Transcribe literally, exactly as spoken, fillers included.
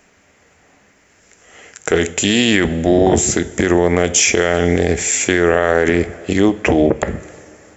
какие боссы первоначальные в феррари ютуб